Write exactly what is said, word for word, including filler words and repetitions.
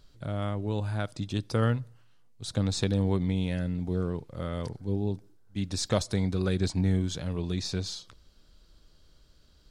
uh, we'll have D J Turn, who's going to sit in with me, and we're uh, we will be discussing the latest news and releases.